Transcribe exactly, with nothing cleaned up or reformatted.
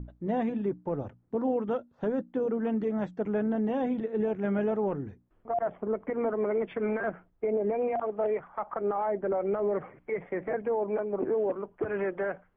nähillik bolar? Bu urda Sowet döwrü bilen deňeşdirilende nähil ilerlemeler boldy? Garaşdyrlyk ýyllarymyň içinde enilen ýagdaý hakyna aýdylarına bir S S R döwründen bir öwürlük derejede